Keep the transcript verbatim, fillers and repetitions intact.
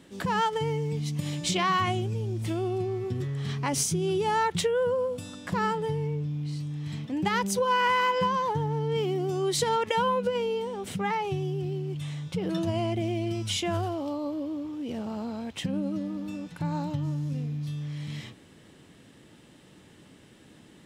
colors shining through. I see your true colors, and that's why I love you. So don't be afraid to let it show your true colors.